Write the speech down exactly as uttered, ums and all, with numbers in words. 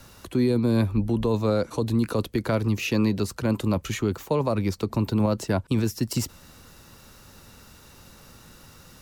Projektujemy budowę chodnika od piekarni wsiennej do skrętu na Przysiłek Folwark. Jest to kontynuacja inwestycji